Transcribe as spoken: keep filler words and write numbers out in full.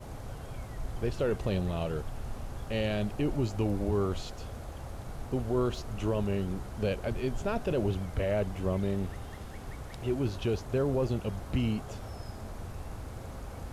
They started playing louder, and it was the worst, the worst drumming that, it's not that it was bad drumming, it was just, there wasn't a beat